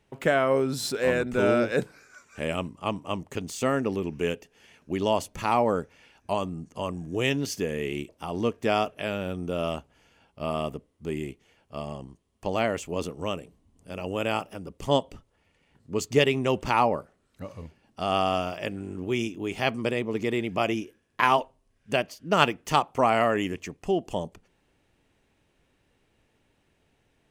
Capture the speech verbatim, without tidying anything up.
cows and, uh, and hey, I'm I'm I'm concerned a little bit. We lost power on on Wednesday. I looked out and uh, uh, the the um, Polaris wasn't running, and I went out and the pump was getting no power. Uh-oh. Uh, and we we haven't been able to get anybody out. That's not a top priority. That's your pool pump.